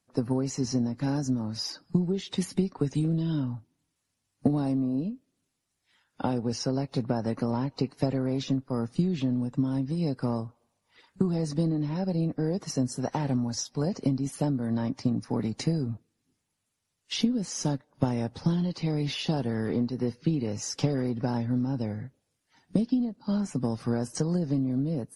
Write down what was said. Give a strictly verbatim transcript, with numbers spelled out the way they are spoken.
The voices in the cosmos who wish to speak with you now. Why me? I was selected by the Galactic Federation for fusion with my vehicle, who has been inhabiting Earth since the atom was split in December nineteen forty-two. She was sucked by a planetary shudder into the fetus carried by her mother, making it possible for us to live in your midst